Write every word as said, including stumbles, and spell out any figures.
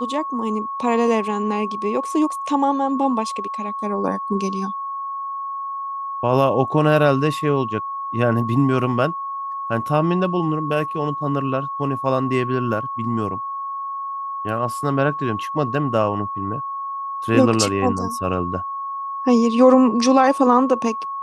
olacak mı? Hani paralel evrenler gibi. Yoksa yoksa tamamen bambaşka bir karakter olarak mı geliyor? Valla o konu herhalde şey olacak. Yani bilmiyorum ben. Hani tahminde bulunurum. Belki onu tanırlar. Tony falan diyebilirler. Bilmiyorum. Yani aslında merak ediyorum. Çıkmadı değil mi daha onun filmi? Yok, Trailerlar çıkmadı. yayınlandı herhalde. Hayır, yorumcular falan da pek